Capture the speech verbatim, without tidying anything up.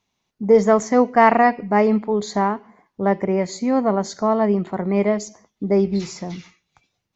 Des del seu càrrec va impulsar la creació de l'Escola d'Infermeres d'Eivissa.